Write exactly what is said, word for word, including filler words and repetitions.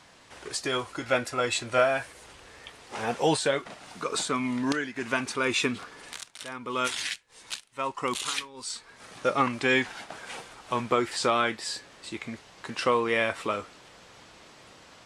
but still good ventilation there. And also got some really good ventilation down below. Velcro panels that undo on both sides, so you can control the airflow.